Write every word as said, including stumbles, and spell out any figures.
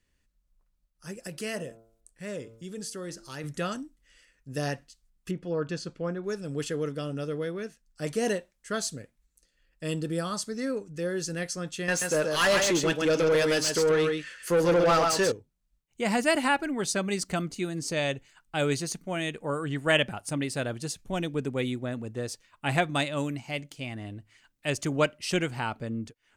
I, I get it. Hey, even stories I've done that people are disappointed with and wish I would have gone another way with, I get it. Trust me. And to be honest with you, there's an excellent chance that, that I actually, actually went, went the other way on that story for a little while too. Yeah, has that happened where somebody's come to you and said, I was disappointed, or you've read about, somebody said, I was disappointed with the way you went with this. I have my own headcanon as to what should have happened.